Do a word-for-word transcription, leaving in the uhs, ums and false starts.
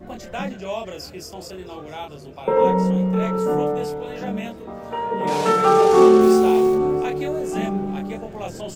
A quantidade de obras que estão sendo inauguradas no Paraná, que são entregues, fruto desse planejamento e a organização do Estado. Aqui é um exemplo, aqui a população